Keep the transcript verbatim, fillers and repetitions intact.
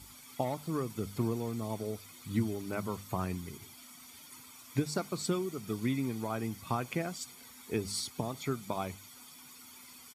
author of the thriller novel You Will Never Find Me. This episode of the Reading and Writing Podcast is sponsored by